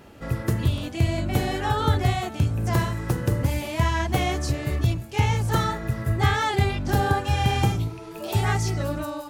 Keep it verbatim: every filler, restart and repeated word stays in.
믿음으로 내딛자. 내 안에 주님께서 나를 통해 일하시도록